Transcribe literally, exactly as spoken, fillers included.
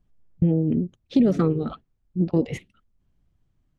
うん。ヒロさんはどうですか？